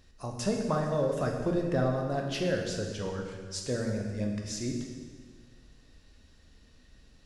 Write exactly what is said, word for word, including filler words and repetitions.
"I'll take my oath I put it down on that chair," said George, staring at the empty seat.